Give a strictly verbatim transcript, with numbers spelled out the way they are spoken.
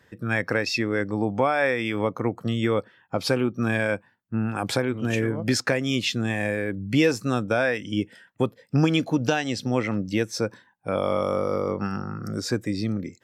красивая голубая, и вокруг нее абсолютная, абсолютная Ничего. бесконечная бездна, да, и вот мы никуда не сможем деться э, с этой земли.